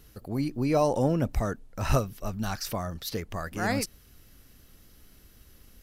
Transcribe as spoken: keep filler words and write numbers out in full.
We we all own a part of, of Knox Farm State Park. Right.